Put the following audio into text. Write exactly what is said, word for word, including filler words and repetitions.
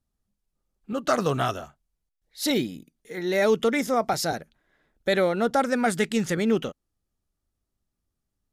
No tardo nada. Sí, le autorizo a pasar, pero no tarde más de quince minutos.